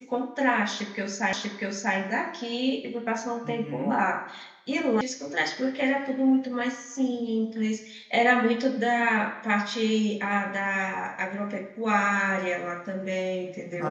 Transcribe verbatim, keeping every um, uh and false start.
contraste, porque eu saio, porque eu saio daqui e vou passar um tempo uhum. lá. E lá esse contraste, porque era tudo muito mais simples, era muito da parte a, da agropecuária lá também, entendeu?